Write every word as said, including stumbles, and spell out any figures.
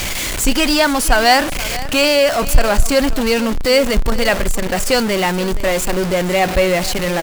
Sí queríamos saber qué observaciones tuvieron ustedes después de la presentación de la ministra de Salud, de Andrea Pebe, ayer en la